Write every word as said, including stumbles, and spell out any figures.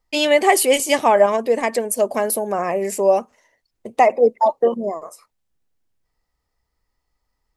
是因为他学习好，然后对他政策宽松吗？还是说带对他都那样？